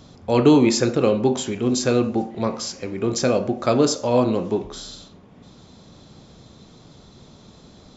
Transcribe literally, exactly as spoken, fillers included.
Although we centered on books, we don't sell bookmarks, and we don't sell our book covers or notebooks.